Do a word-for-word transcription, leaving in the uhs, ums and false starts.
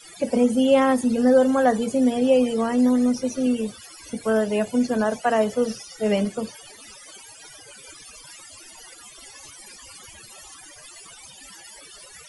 que tres días y yo me duermo a las diez y media y digo, ay no, no sé si, si podría funcionar para esos eventos.